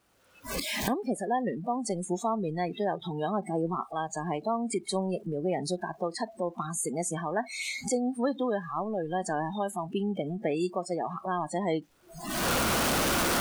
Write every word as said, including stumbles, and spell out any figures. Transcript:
咁其實咧，聯邦政府方面咧，亦都有同樣嘅計劃啦，就係、是、當接種疫苗嘅人數達到七到八成嘅時候咧，政府亦都會考慮咧，就係開放邊境俾國際遊客啦，或者係